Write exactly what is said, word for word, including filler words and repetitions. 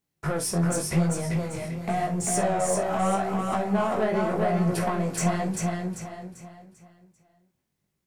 person's opinion. And so um, I'm not ready to win in twenty ten.